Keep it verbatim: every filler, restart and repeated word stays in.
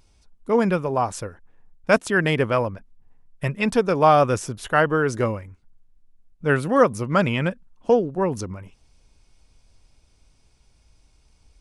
Go into the law, sir. That's your native element. And enter the law the subscriber is going. There's worlds of money in it. Whole worlds of money.